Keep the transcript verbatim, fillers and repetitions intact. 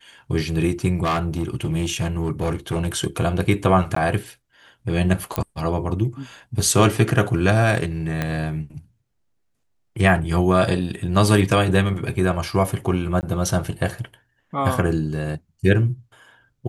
والجنريتنج، وعندي الاوتوميشن والباور الكترونكس والكلام ده، اكيد طبعا انت عارف بما انك في كهرباء برضو. بس هو الفكرة كلها ان يعني هو ال- النظري بتاعي دايما بيبقى كده مشروع في كل مادة مثلا في الاخر، اه. اخر الترم.